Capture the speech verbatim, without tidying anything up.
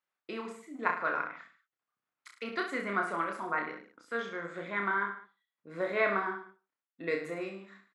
et aussi de la colère. Et toutes ces émotions-là sont valides. Ça, je veux vraiment, vraiment le dire.